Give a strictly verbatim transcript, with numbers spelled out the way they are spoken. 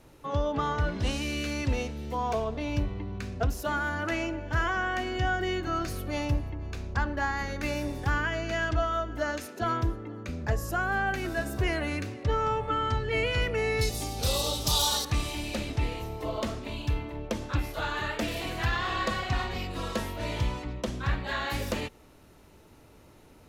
Oh, my limit for me. I'm soaring high on eagle's wing. I'm diving high above the storm. I soar in the spirit. No more limits. No more limits for me. I'm soaring high on eagle's wing. I'm diving.